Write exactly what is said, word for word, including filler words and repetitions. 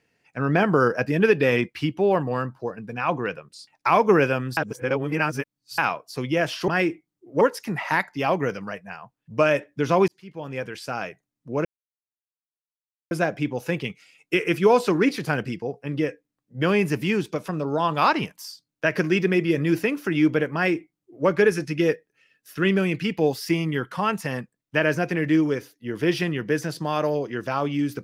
And remember, at the end of the day, people are more important than algorithms. Algorithms out. So yes, sure, my Warts can hack the algorithm right now, but there's always people on the other side. What is that people thinking? If you also reach a ton of people and get millions of views, but from the wrong audience, that could lead to maybe a new thing for you, but it might, what good is it to get three million people seeing your content that has nothing to do with your vision, your business model, your values, the